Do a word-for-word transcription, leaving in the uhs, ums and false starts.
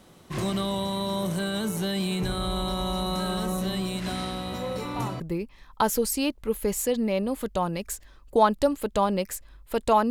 ਵਿਭਾਗ ਦੇ associate professor nano ਫੋਟੋਨਿਕਸ, quantum ਫੋਟੋਨਿਕਸ, ਫੋਟੋਨਿਕ